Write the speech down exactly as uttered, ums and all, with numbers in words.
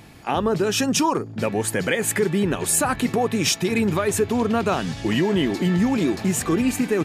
Amadeš in Čur, da boste brez skrbi na vsaki poti štiriindvajset ur na dan. V juniju in juliju izkoristite